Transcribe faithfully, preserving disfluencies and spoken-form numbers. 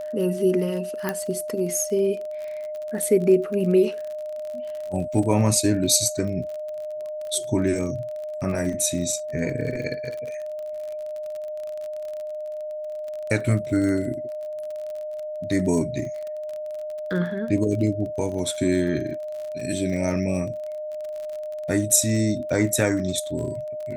les élèves assez stressés, assez déprimés. Bon, pour commencer, le système scolaire en Haïti est, est un peu débordé. Mm-hmm. Débordé pourquoi? Parce que généralement, Haïti, Haïti a une histoire.